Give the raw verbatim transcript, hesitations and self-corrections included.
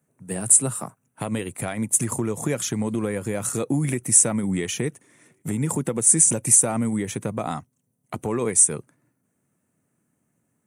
בהצלחה. האמריקאים הצליחו להוכיח שמודול הירח ראוי לטיסה מאוישת, והניחו את הבסיס לטיסה המאוישת הבאה, אפולו עשר.